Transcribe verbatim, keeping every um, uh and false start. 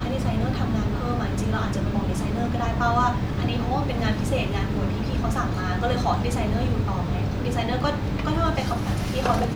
ถ้าดีไซเนอร์ทำงานเพิ่มจริงเราอาจจะมาบอกดีไซเนอร์ก็ได้ป่าวว่าอันนี้เพราะว่าเป็นงานพิเศษงานด่วนที่พี่เขาสั่งมาก็เลยขอดีไซเนอร์อยู่ต่อไหมดีไซเนอร์ก็ก็ถ้ามันเป็นคำสั่งที่เขา